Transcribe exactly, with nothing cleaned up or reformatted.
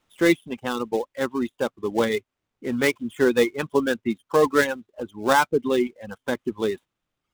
administration accountable every step of the way in making sure they implement these programs as rapidly and effectively as